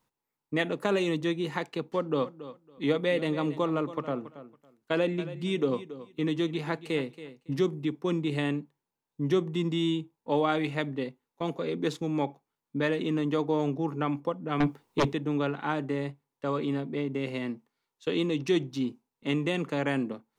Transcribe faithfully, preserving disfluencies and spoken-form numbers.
neɗɗo kala ina jogii hakke poɗɗo yoɓeede ngam gollal potal kala liggiiɗo ina jogii hakke jobdi pondi heen jobdi ndi o waawi heɓde konko e ɓesgu makko mbele ina jogoo ngurdam poɗɗam e teddungal aade tawa ina ɓeydee heen so ina jojji e nden ka renndo